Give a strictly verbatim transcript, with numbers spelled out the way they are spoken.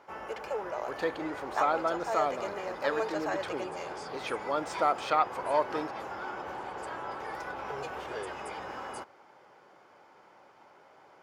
We're taking you from sideline to sideline and everything in between. It's your one-stop shop for all things.